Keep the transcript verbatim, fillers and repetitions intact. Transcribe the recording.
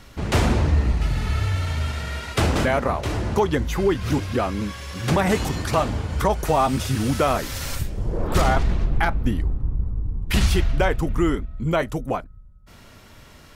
และเราก็ยังช่วยหยุดยั้งไม่ให้คุณคลั่งเพราะความหิวได้ Grab แอปเดียวพิชิตได้ทุกเรื่องในทุกวัน